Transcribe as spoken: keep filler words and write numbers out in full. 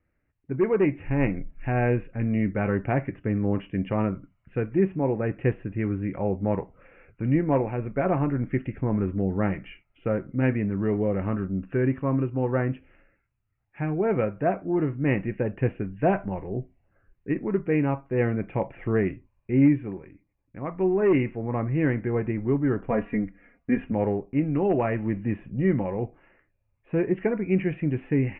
The B Y D Tang has a new battery pack. It's been launched in China. So this model they tested here was the old model. The new model has about one hundred fifty kilometers more range. So maybe in the real world one hundred thirty kilometers more range. However, that would have meant if they'd tested that model, it would have been up there in the top three easily. Now I believe, from what I'm hearing, B Y D will be replacing this model in Norway with this new model. So it's going to be interesting to see